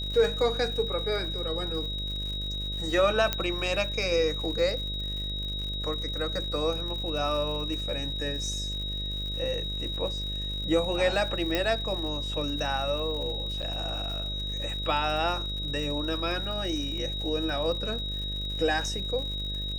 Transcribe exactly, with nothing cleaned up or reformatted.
tú escoges tu propia aventura. Bueno, yo la primera que jugué, porque creo que todos hemos jugado diferentes eh, tipos. Yo jugué ah. la primera como soldado, o sea, espada de una mano y escudo en la otra, clásico.